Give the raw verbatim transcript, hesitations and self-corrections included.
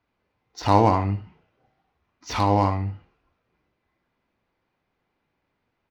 曹昂，曹昂。